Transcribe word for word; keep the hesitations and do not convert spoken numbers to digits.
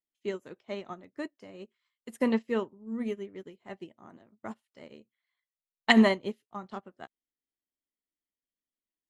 feels okay on a good day, it's gonna feel really, really heavy on a rough day. And then if on top of that